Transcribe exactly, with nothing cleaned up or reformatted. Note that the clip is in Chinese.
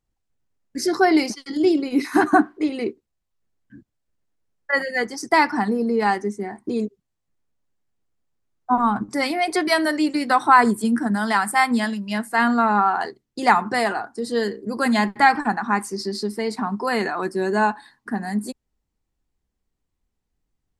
不是汇率，是利率，利率。对对对，就是贷款利率啊，这些利率。嗯，对，因为这边的利率的话，已经可能两三年里面翻了一两倍了。就是如果你要贷款的话，其实是非常贵的。我觉得可能今